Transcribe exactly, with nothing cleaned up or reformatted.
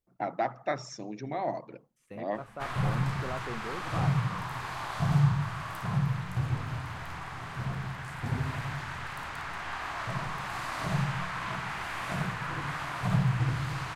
adaptação de uma obra. Sem tá? passar ponto, que lá tem dois lados.